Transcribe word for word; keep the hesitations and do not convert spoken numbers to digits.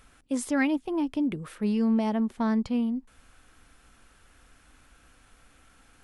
Is there anything I can do for you, Madame Fontaine?